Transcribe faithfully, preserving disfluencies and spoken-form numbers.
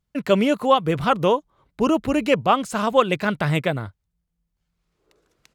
ᱠᱟᱹᱢᱤᱭᱟᱹ ᱠᱚᱣᱟᱜ ᱵᱮᱵᱚᱦᱟᱨ ᱫᱚ ᱯᱩᱨᱟᱹᱯᱩᱨᱤ ᱜᱮ ᱵᱟᱝ ᱥᱟᱦᱟᱣᱚᱜ ᱞᱮᱠᱟᱱ ᱛᱟᱦᱮᱸ ᱠᱟᱱᱟ ᱾